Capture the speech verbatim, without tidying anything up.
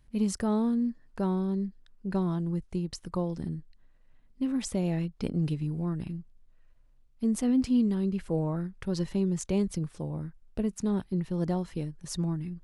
It is gone, gone, gone with Thebes the Golden. Never say I didn't give you warning. In seventeen ninety-four, 'twas a famous dancing floor, but it's not in Philadelphia this morning.